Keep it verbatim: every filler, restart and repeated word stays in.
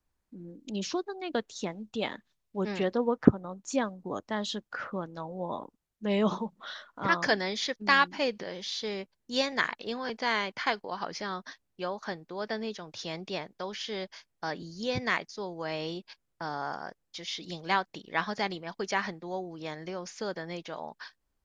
嗯，你说的那个甜点，我嗯，觉得我可能见过，但是可能我没有，它可嗯能是搭嗯配的是椰奶，因为在泰国好像有很多的那种甜点都是呃以椰奶作为呃就是饮料底，然后在里面会加很多五颜六色的那种